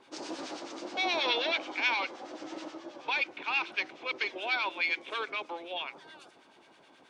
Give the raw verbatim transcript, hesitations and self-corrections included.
Oh, look out! Mike Kostick flipping wildly in turn number one.